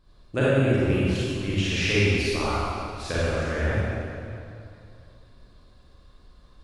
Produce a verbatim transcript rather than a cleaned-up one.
Let me at least reach a shady spot, said Andrea.